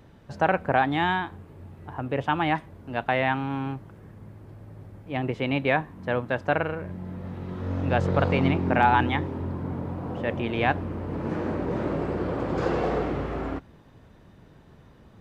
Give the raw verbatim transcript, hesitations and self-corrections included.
Thruster geraknya hampir sama ya, nggak kayak yang yang di sini. Dia jarum thruster nggak seperti ini nih gerakannya, bisa dilihat.